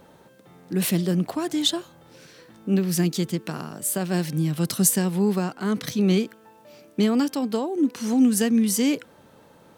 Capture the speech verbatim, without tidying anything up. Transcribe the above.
Le Felden quoi déjà ? Ne vous inquiétez pas, ça va venir. Votre cerveau va imprimer. Mais en attendant, nous pouvons nous amuser